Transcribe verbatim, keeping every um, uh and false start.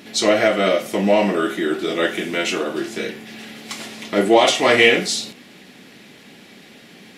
So I have a thermometer here that I can measure everything. I've washed my hands.